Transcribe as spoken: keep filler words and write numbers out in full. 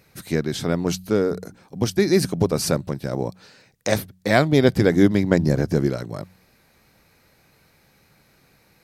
kérdés, hanem most, most nézzük a Bottas szempontjából. Elméletileg ő még megnyerheti a világban.